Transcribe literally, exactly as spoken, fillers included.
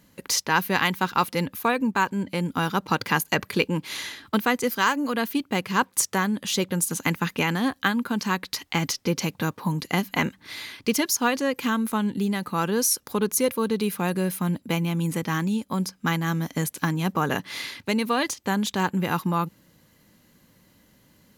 Dafür einfach auf den Folgen-Button in eurer Podcast-App klicken. Und falls ihr Fragen oder Feedback habt, dann schickt uns das einfach gerne an kontakt at detektor punkt f m. Die Tipps heute kamen von Lina Cordes, produziert wurde die Folge von Benjamin Sedani und mein Name ist Anja Bolle. Wenn ihr wollt, dann starten wir auch morgen